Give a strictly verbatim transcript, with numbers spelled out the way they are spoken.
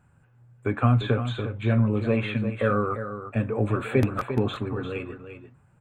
The concepts of generalization, error, and overfitting are closely related.